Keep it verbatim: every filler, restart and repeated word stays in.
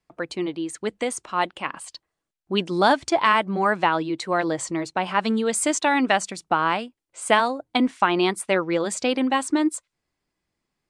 opportunities with this podcast. We'd love to add more value to our listeners by having you assist our investors buy, sell, and finance their real estate investments.